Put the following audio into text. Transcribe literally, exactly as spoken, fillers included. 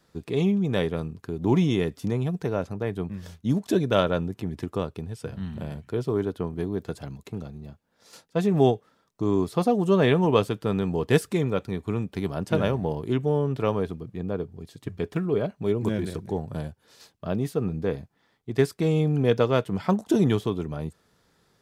그 게임이나 이런 그 놀이의 진행 형태가 상당히 좀 음. 이국적이다라는 느낌이 들 것 같긴 했어요. 음. 예, 그래서 오히려 좀 외국에 더 잘 먹힌 거 아니냐. 사실 뭐 그 서사 구조나 이런 걸 봤을 때는 뭐 데스 게임 같은 게 그런 되게 많잖아요. 네. 뭐 일본 드라마에서 뭐 옛날에 뭐 있었지 배틀로얄 뭐 이런 것도 네네네. 있었고 예, 많이 있었는데 이 데스 게임에다가 좀 한국적인 요소들을 많이